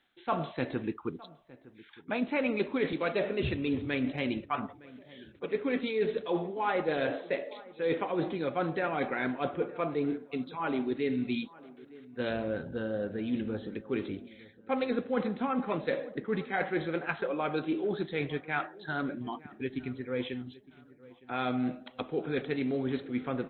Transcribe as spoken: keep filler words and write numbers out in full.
subset of liquidity. Maintaining liquidity by definition means maintaining funding. But liquidity is a wider set. So if I was doing a Venn diagram, I'd put funding entirely within the, the, the, the universe of liquidity. Funding is a point-in-time concept. Liquidity characteristics of an asset or liability also take into account term and marketability considerations. Um, a portfolio of ten-year mortgages can be funded